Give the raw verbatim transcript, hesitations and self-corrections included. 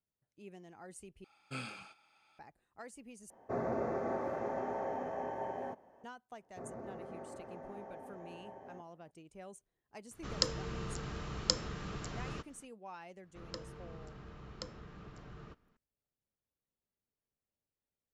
even than R C P. Back. R C P is not like that's not a huge sticking point, but for me, I'm all about details. I just think that's amazing. Now you can see why they're doing this whole